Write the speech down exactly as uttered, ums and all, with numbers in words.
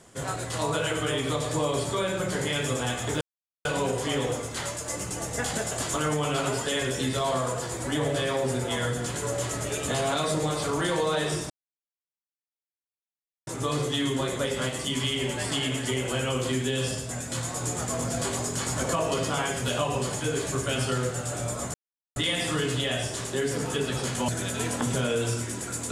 I'll let everybody up close. Go ahead and put your hands on that, because that's a little feel. I want everyone to understand that these are real males in here. And I also want you to realize, for those of you who like late night T V and see Jay Leno do this a couple of times with the help of a physics professor, the answer is yes, there's some physics involved, because